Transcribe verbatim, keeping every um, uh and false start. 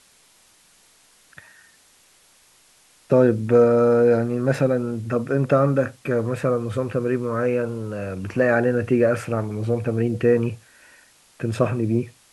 طيب آه، يعني مثلا، طب انت عندك مثلا نظام تمرين معين آه، بتلاقي عليه نتيجة اسرع من نظام تمرين تاني تنصحني بيه؟